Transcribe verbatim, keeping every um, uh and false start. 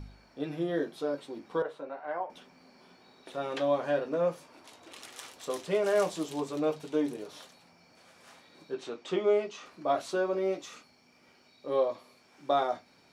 In here it's actually pressing out. That's how I know I had enough. So ten ounces was enough to do this. It's a two inch by seven inch uh, by